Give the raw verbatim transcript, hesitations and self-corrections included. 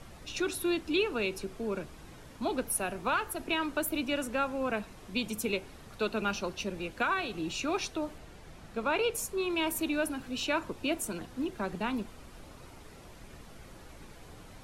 Чур суетливые эти куры. Могут сорваться прямо посреди разговора. Видите ли, кто-то нашел червяка или еще что. Говорить с ними о серьезных вещах у Петсона никогда не